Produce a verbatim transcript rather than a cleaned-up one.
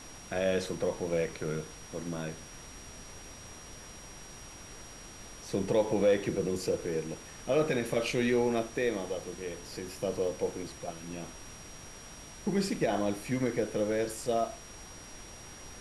Eh, sono troppo vecchio io, ormai. Sono troppo vecchio per non saperlo. Allora te ne faccio io una a tema, dato che sei stato da poco in Spagna. Come si chiama il fiume che attraversa